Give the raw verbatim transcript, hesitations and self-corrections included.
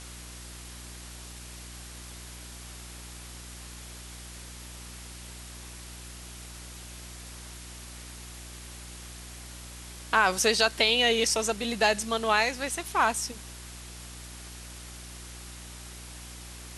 Ah, você já tem aí suas habilidades manuais, vai ser fácil.